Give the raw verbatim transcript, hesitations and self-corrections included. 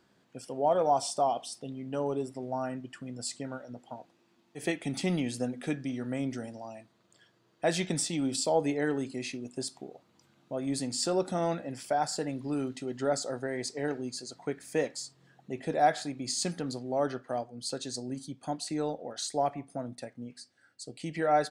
If the water loss stops, then you know it is the line between the skimmer and the pump. If it continues, then it could be your main drain line. As you can see, we've solved the air leak issue with this pool. While using silicone and fast-setting glue to address our various air leaks as a quick fix, they could actually be symptoms of larger problems such as a leaky pump seal or sloppy plumbing techniques. So keep your eyes